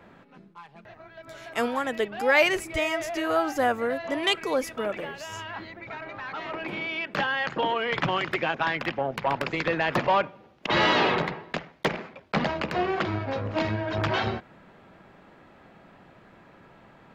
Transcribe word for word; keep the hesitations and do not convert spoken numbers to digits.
And one of the greatest dance duos ever, the Nicholas Brothers.